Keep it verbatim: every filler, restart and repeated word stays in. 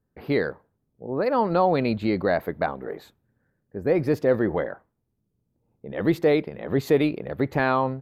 here. Well, they don't know any geographic boundaries because they exist everywhere. In every state, in every city, in every town,